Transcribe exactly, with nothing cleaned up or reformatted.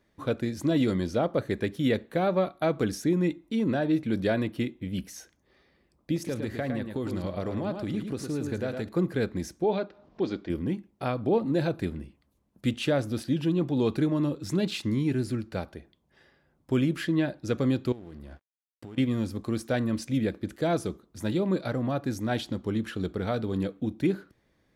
Нюхати знайомі запахи, такі як кава, апельсини і навіть льодяники Вікс. Після вдихання кожного аромату їх просили згадати конкретний спогад, позитивний або негативний. Під час дослідження було отримано значні результати. Поліпшення запам'ятовування. Порівняно з використанням слів як підказок, знайомі аромати значно поліпшили пригадування у тих,